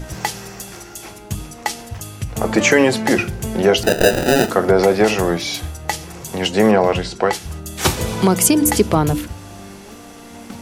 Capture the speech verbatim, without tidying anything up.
А ты чего не спишь? Я ж, когда я задерживаюсь, не жди меня, ложись спать. Максим Степанов.